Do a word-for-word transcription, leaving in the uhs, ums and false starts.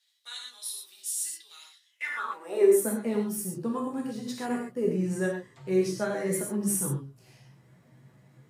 Para o nosso ouvinte situar, é uma doença, é um sintoma? Como é que a gente caracteriza esta, essa condição?